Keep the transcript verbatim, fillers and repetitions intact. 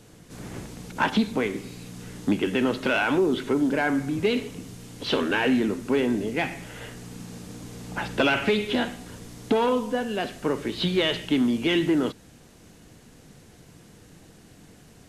Así pues, Miguel de Nostradamus fue un gran vidente. Eso nadie lo puede negar. Hasta la fecha, todas las profecías que Miguel de Nostradamus